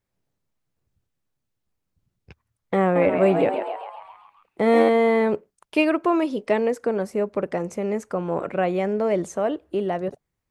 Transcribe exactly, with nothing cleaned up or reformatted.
A ver, voy yo. Em, ¿qué grupo mexicano es conocido por canciones como Rayando el Sol y Labios?